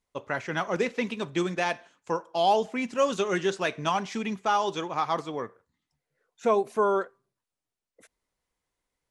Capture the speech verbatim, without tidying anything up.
of pressure. Now, are they thinking of doing that for all free throws or just like non-shooting fouls, or how, how does it work? So for